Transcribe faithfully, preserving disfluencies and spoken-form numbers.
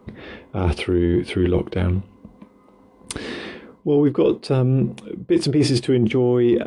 uh, through through lockdown. Well, we've got um, bits and pieces to enjoy